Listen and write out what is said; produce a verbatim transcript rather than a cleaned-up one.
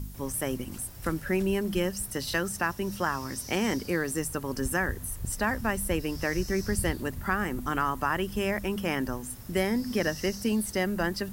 savings. From premium gifts to show-stopping flowers and irresistible desserts, start by saving thirty-three percent with Prime on all body care and candles. Then get a fifteen-stem bunch of